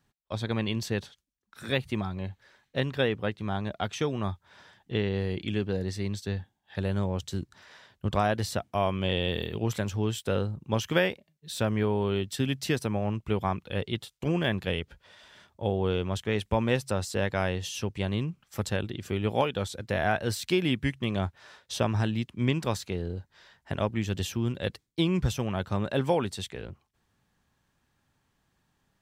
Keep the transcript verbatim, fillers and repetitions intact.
og så kan man indsætte rigtig mange angreb, rigtig mange aktioner øh, i løbet af det seneste halvandet års tid. Nu drejer det sig om øh, Ruslands hovedstad Moskva, som jo tidligt tirsdag morgen blev ramt af et droneangreb. Og øh, Moskvas borgmester Sergej Sobjanin fortalte ifølge Reuters, at der er adskillige bygninger, som har lidt mindre skade. Han oplyser desuden, at ingen personer er kommet alvorligt til skade.